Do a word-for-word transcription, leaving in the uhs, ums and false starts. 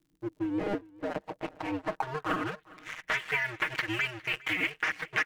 Ai gian cần chứng minh vị thế và sức mạnh